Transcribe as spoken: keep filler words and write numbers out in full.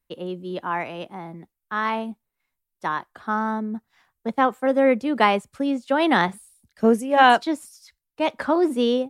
A V R A N I dot com. Without further ado, guys, please join us. Cozy up. Let's just get cozy